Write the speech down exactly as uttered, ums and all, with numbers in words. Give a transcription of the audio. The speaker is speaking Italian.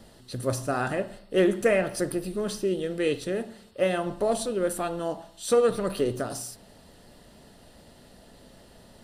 ci può stare, e il terzo che ti consiglio invece è un posto dove fanno solo croquetas.